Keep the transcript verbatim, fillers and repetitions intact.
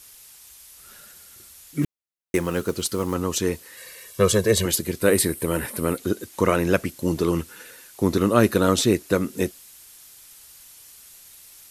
Teemana, joka tuosta varmaan nousee, nousee ensimmäistä kertaa esille tämän, tämän Koranin läpikuuntelun kuuntelun aikana, on se, että, että